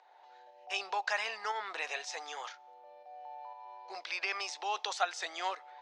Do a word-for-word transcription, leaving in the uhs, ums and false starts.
e invocaré el nombre del Señor. Cumpliré mis votos al Señor